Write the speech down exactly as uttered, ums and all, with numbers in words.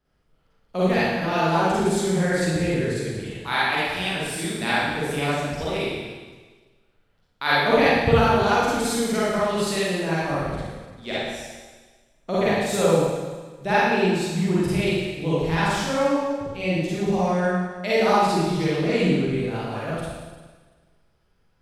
Okay, I'm not allowed to assume Harrison Bader is going to be it. I, I can't assume that because he hasn't played. I, okay, but I'm allowed to assume Giancarlo Stanton in that Carpenter. Yes. Okay, so that means you would take Will Castro and Duhar, and obviously D J LeMahieu would be in that lineup.